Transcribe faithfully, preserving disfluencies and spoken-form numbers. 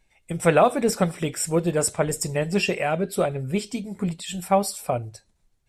Im Verlaufe des Konflikts wurde das palästinensische Erbe zu einem wichtigen politischen Faustpfand.